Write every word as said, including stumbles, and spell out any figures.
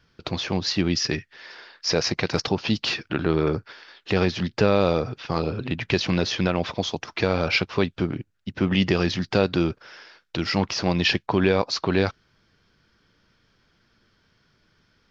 Attention aussi, oui, c'est c'est assez catastrophique. Le, les résultats, euh, enfin, l'éducation nationale en France, en tout cas, à chaque fois, il peut, il publie des résultats de, de gens qui sont en échec scolaire, scolaire